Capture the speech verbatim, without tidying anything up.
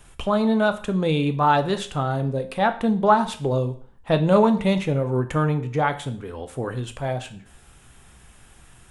plain enough to me by this time that Captain Blastblow had no intention of returning to Jacksonville for his passengers.